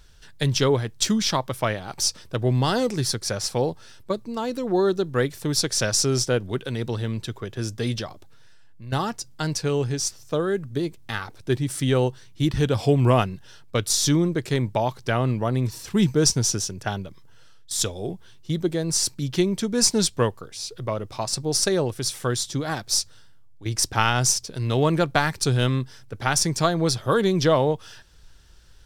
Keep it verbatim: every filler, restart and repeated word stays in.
And Joe had two Shopify apps that were mildly successful, but neither were the breakthrough successes that would enable him to quit his day job. Not until his third big app did he feel he'd hit a home run, but soon became bogged down running three businesses in tandem. So he began speaking to business brokers about a possible sale of his first two apps. Weeks passed and no one got back to him. The passing time was hurting Joe.